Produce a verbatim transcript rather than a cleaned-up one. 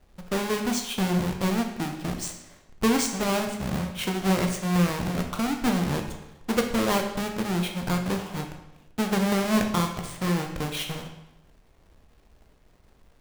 This channel only videos. Please don't trigger a smile accompanied with the polite inclination of the head in the manner of a celebration.